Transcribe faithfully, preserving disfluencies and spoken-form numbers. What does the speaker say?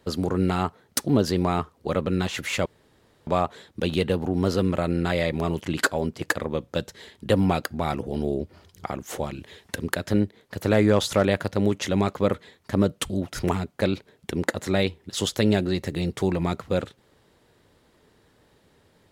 መዝሙርና ጡመ ዜማ ወረብና ሽብሸባ በየደብሩ መዘምራንና የሃይማኖት ሊቃውንት የቀረበበት ደማቅ በዓል ሆኖ አልፏል። ጥምቀትን ከተለያዩ የአውስትራሊያ ከተሞች ለማክበር ከመጡት መካከል ጥምቀት ላይ ለሶስተኛ ጊዜ ተገኝቶ ለማክበር